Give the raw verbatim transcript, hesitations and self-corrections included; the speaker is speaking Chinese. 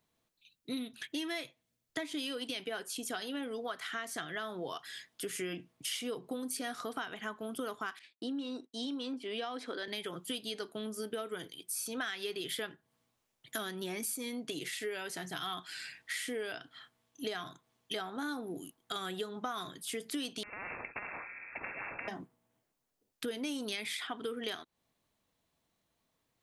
嗯，因为但是也有一点比较蹊跷，因为如果他想让我就是持有工签合法为他工作的话，移民移民局要求的那种最低的工资标准起码也得是呃年薪得是我想想啊是两两万五呃英镑是最低，对，那一年差不多是两